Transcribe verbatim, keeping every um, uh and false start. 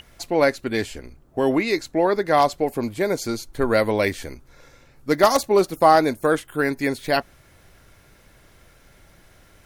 Gospel Expedition, where we explore the gospel from Genesis to Revelation. The gospel is defined in First Corinthians chapter